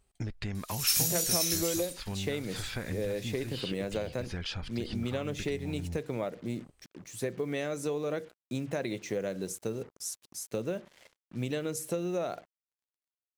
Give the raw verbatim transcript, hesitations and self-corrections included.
Mit dem Inter tam bir böyle şeymiş, e, şey takımı ya zaten Mi, Milano şehrinin iki takım var. Bir Giuseppe Meazza olarak Inter geçiyor herhalde stadı. stadı. Milan'ın stadı da